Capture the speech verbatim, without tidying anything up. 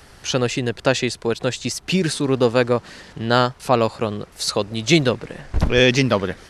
przenosiny ptasiej społeczności z Pirsu Rudowego na falochron wschodni. Dzień dobry. Dzień dobry.